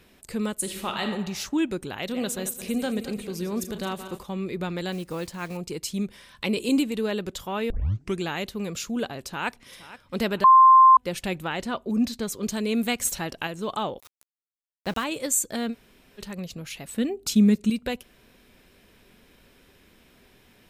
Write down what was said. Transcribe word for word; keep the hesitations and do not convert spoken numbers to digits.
kümmert sich vor allem um die Schulbegleitung. Das heißt, Kinder mit Inklusionsbedarf bekommen über Melanie Goldhagen und ihr Team eine individuelle Betreuung und Begleitung im Schulalltag. Und der Bedarf, der steigt weiter und das Unternehmen wächst halt also auch. Dabei ist ähm, Goldhagen nicht nur Chefin, Teammitglied bei